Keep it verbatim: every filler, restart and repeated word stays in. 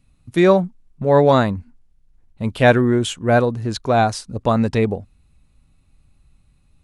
Veal, more wine." And Caderousse rattled his glass upon the table.